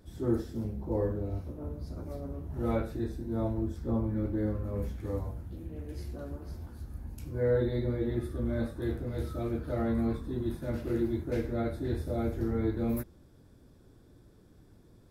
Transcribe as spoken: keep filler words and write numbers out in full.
Sursum corda, gracias te damos Domino Deum nostro, verge medistum est cum et salutari nos tibi semper dibique gratias agere Dominus.